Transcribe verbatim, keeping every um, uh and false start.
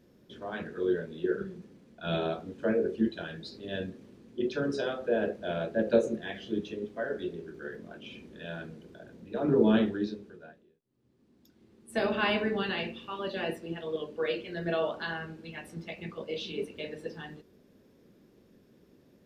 tried earlier in the year. Uh, we've tried it a few times, and it turns out that uh, that doesn't actually change buyer behavior very much. And uh, the underlying reason for that is... So, hi everyone, I apologize. We had a little break in the middle. Um, we had some technical issues. It gave us a time to